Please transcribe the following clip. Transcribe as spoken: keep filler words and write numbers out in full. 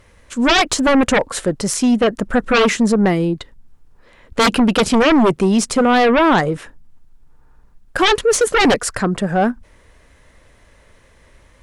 Write to them at Oxford to see that the preparations are made. They can be getting on with these till I arrive. Can't Missus Lennox come to her?